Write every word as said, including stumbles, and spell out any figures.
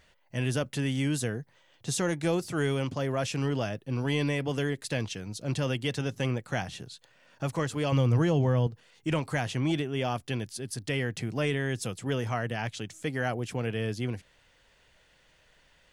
and it is up to the user to sort of go through and play Russian roulette and re-enable their extensions until they get to the thing that crashes. Of course, we all know in the real world, you don't crash immediately often. It's it's a day or two later, so it's really hard to actually figure out which one it is. Even if